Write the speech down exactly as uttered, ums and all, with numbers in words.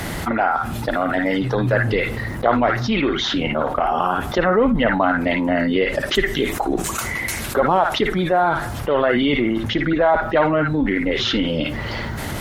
ဟုတ်လားကျွန်တော်နိုင်ငံရေးသုံးသပ်တဲ့တောင်းမှကြည့်လို့ရှိရင်တော့ကကျွန်တော်တို့မြန်မာနိုင်ငံရဲ့အဖြစ်အပျက်ကိုကမ္ဘာဖြစ်ပြီးသားတော်လှန်ရေးတွေဖြစ်ပြီးသားပြောင်းလဲမှုတွေနဲ့ရှင်